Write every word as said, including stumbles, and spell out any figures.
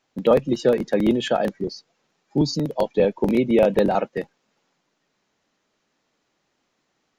Deutlicher italienischer Einfluss, fußend auf der Commedia dell'arte.